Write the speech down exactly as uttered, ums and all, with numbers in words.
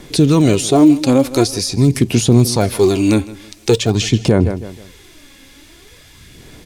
Hatırlamıyorsam Taraf Gazetesi'nin kültür sanat sayfalarını da çalışırken